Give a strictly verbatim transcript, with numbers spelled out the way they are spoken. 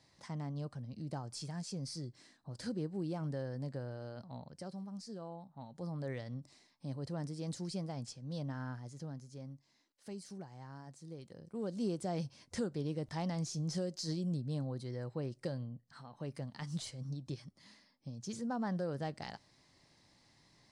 台南你有可能遇到其他县市哦特别不一样的那个哦交通方式哦哦不同的人也会突然之间出现在你前面啊，还是突然之间飞出来啊之类的。如果列在特别的一个台南行车指引里面，我觉得会更好，会更安全一点。其实慢慢都有在改了。